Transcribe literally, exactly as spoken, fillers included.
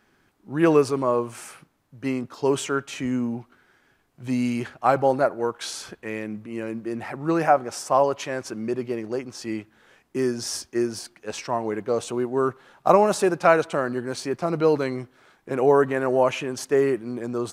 realism of being closer to the eyeball networks and, you know, and, and really having a solid chance at mitigating latency is, is a strong way to go. So we were, I don't want to say the tide has turned. You're going to see a ton of building in Oregon and Washington State and, and those